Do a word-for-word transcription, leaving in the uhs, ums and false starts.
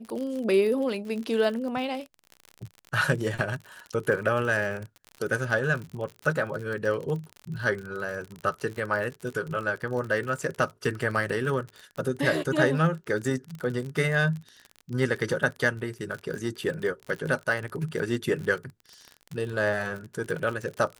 Cũng bị huấn luyện viên kêu lên cái máy đấy. À, vậy hả? Tôi tưởng đâu là tụi ta thấy là một tất cả mọi người đều úp hình là tập trên cái máy đấy. Tôi tưởng đâu là cái môn đấy nó sẽ tập trên cái máy đấy luôn. Và tôi thấy tôi thấy nó kiểu gì có những cái uh, như là cái chỗ đặt chân đi thì nó kiểu di chuyển được và chỗ đặt tay nó cũng kiểu di chuyển được. Nên là tôi tưởng đâu là sẽ tập